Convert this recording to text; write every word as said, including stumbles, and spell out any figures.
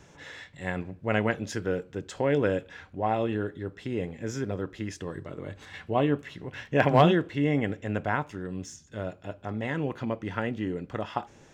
And when I went into the, the toilet while you're you're peeing, this is another pee story, by the way. While you're pe- yeah, mm-hmm. while you're peeing in, in the bathrooms, uh, a, a man will come up behind you and put a hot